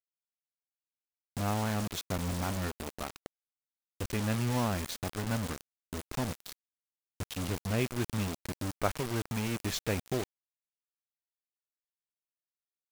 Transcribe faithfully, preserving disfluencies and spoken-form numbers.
Now I understand the manner of all that, that in any wise have remembered your promise, that ye have made with me to do battle with me this day forth.